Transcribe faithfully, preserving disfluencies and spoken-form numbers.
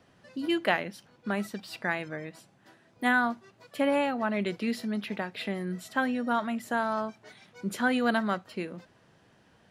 you guys, my subscribers. Now, today I wanted to do some introductions, tell you about myself, and tell you what I'm up to.